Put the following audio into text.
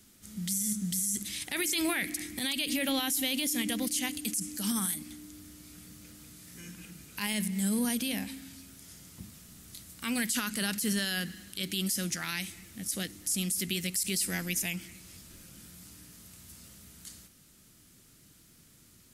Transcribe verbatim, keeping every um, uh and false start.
Bzz, bzz. Everything worked. Then I get here to Las Vegas and I double check, it's gone. I have no idea. I'm going to chalk it up to the it being so dry. That's what seems to be the excuse for everything.